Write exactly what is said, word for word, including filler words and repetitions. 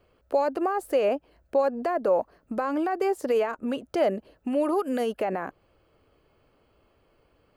ᱯᱚᱫᱽᱢᱟ ᱥᱮ ᱯᱚᱫᱽᱫᱟ ᱫᱚ ᱵᱟᱝᱞᱟᱫᱮᱥ ᱨᱮᱭᱟᱜ ᱢᱤᱫᱴᱟᱝ ᱢᱩᱬᱩᱫ ᱱᱟᱹᱭ ᱠᱟᱱᱟ ᱾